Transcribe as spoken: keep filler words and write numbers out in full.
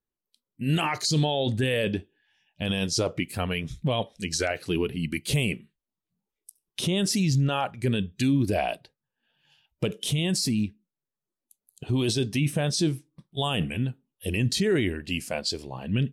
knocks them all dead, and ends up becoming, well, exactly what he became. Cansey's not going to do that. But Kancey, who is a defensive lineman, an interior defensive lineman,